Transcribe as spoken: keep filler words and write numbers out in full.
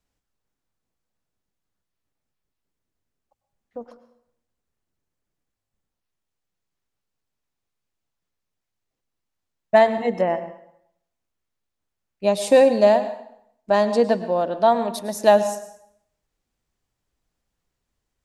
Çok bence de. Ya şöyle, bence de bu arada, ama mesela